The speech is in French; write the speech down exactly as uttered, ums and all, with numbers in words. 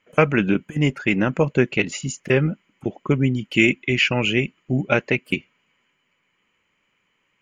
Capable de pénétrer n'importe quel système pour communiquer, échanger ou attaquer.